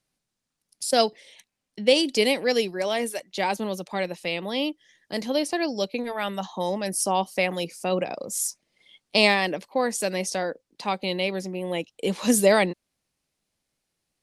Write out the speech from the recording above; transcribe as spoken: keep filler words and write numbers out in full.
So, they didn't really realize that Jasmine was a part of the family until they started looking around the home and saw family photos. And, of course, then they start talking to neighbors and being like, "It was there a"